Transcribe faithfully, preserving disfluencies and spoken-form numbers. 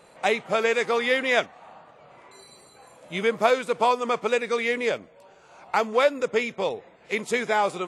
a political union. You've imposed upon them a political union. And when the people in two thousand